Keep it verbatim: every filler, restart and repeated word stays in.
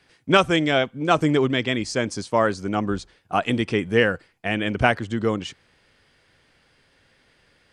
nothing uh, nothing that would make any sense as far as the numbers uh, indicate there. And, and the Packers do go into